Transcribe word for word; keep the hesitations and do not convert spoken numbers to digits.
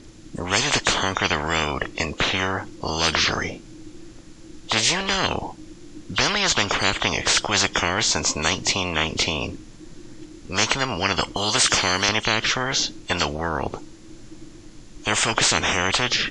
ready to conquer the road in pure luxury. Did you know Bentley has been crafting exquisite cars since nineteen nineteen, making them one of the oldest car manufacturers in the world. Their focus on heritage